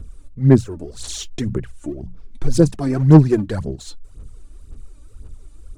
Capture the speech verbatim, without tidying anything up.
Miserable, stupid fool, possessed by a million devils.